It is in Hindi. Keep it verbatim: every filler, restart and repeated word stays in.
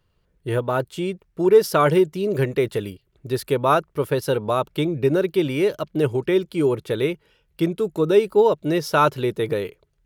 यह बातचीत, पूरे साढ़े तीन घंटे चली, जिसके बाद, प्रोफ़ेसर बाब-किंग डिनर के लिए, अपने होटेल की ओर चले, किन्तु कोदई को अपने साथ लेते गए